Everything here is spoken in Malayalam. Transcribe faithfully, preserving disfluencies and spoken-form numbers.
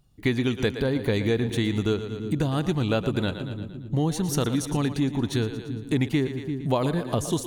പാക്കേജുകൾ തെറ്റായി കൈകാര്യം ചെയ്യുന്നത് ഇതാദ്യമല്ലാത്തതിനാൽ മോശം സർവീസ് ക്വാളിറ്റിയെക്കുറിച്ച് എനിക്ക് വളരെ അസ്വസ്ഥ